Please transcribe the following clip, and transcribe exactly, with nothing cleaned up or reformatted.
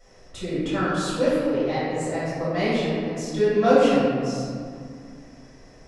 to turn swiftly at his exclamation, and stood motionless.